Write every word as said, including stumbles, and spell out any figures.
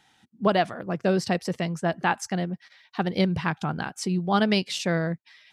whatever, like those types of things, that that's going to have an impact on that. So you want to make sure